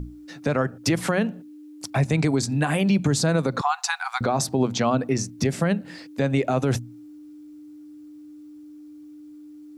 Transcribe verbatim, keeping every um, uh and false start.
that are different. I think it was ninety percent of the content of the Gospel of John is different than the other